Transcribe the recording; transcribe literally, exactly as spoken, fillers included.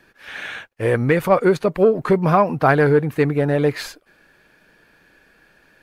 Med fra Østerbro, København. Dejligt at høre din stemme igen, Alex.